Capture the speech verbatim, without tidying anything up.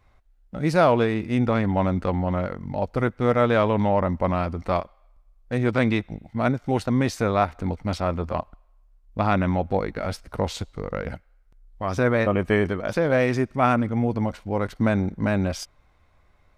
No isä oli intohimoinen tommonen moottoripyöräilijä ollut nuorempana ja tota, jotenkin, mä en nyt muista mistä se lähti, mutta mä sain tota vähäinen mopoikäiset crossipyöräjä. Vaan se vei, oli tyytyväinen. Se vei sit vähän niin kuin muutamaksi vuodeksi men, mennessä.